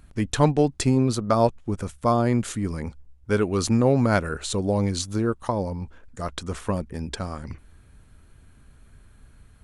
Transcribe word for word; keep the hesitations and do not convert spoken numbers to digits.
They tumbled teams about with a fine feeling that it was no matter so long as their column got to the front in time.